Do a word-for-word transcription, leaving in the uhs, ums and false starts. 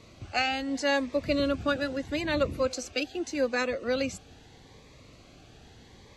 and um, booking an appointment with me, and I look forward to speaking to you about it really